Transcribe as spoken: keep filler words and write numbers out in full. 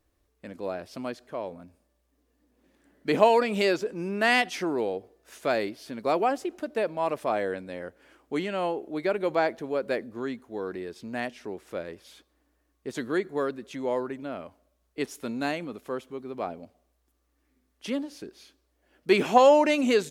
in a glass. Somebody's calling. Beholding his natural face in a glass. Why does he put that modifier in there? Well, you know, we got to go back to what that Greek word is, natural face. It's a Greek word that you already know. It's the name of the first book of the Bible. Genesis. Beholding his